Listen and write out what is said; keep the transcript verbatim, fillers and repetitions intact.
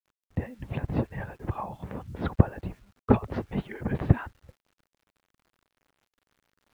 Der inflationäre Gebrauch von Superlativen kotzt mich übelst an.